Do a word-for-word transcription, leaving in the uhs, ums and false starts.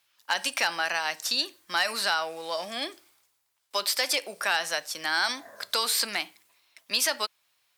A tí kamaráti majú za úlohu v podstate ukázať nám, kto sme. My sa